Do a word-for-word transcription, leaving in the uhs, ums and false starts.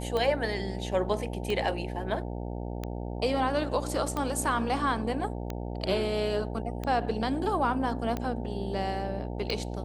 شويه من الشربات الكتير قوي، فاهمه؟ ايوه انا عايزه اقول لك اختي اصلا لسه عاملاها عندنا. امم آه كنافه بالمانجا وعامله كنافه بال بالقشطه.